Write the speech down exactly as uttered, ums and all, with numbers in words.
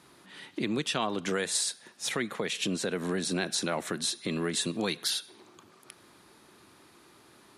in which I'll address three questions that have arisen at St Alfred's in recent weeks.